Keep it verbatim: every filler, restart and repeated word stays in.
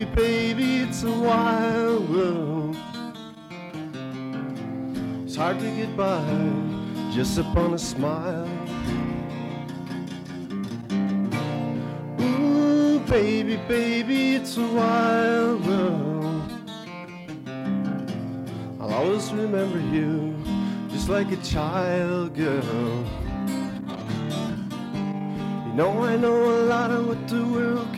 Baby, it's a wild world. It's hard to get by just upon a smile. Ooh, baby, baby, it's a wild world. I'll always remember you just like a child girl. You know, I know a lot of what the world